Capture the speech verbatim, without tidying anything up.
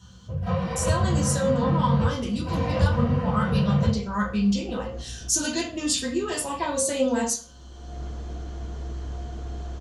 Selling is so normal online that you can pick up when people aren't being authentic or aren't being genuine. So the good news for you is, like I was saying last